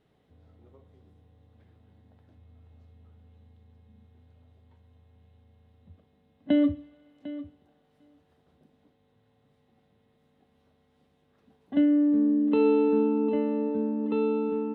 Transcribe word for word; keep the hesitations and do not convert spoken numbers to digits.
Une reprise.